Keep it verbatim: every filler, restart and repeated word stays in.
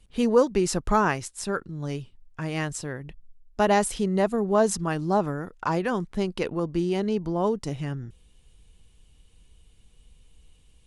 "He will be surprised, certainly," I answered. "But as he never was my lover, I don't think it will be any blow to him."